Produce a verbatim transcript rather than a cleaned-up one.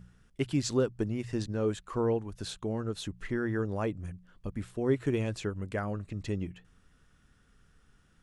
Icky's lip beneath his nose curled with the scorn of superior enlightenment, but before he could answer, McGowan continued.